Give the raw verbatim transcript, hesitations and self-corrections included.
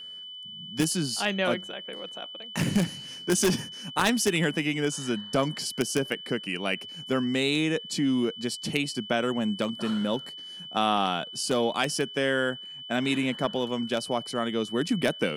This is I know a, exactly what's happening. This is I'm sitting here thinking this is a Dunk specific cookie. Like they're made to just taste better when dunked in milk. Uh, so I sit there and I'm eating a couple of them. Jess walks around and goes, "Where'd you get those?"